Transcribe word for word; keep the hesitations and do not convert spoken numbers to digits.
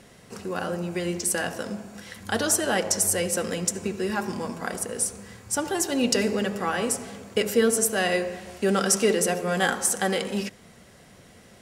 well, and you really deserve them. I'd also like to say something to the people who haven't won prizes. Sometimes when you don't win a prize, it feels as though you're not as good as everyone else, and it, you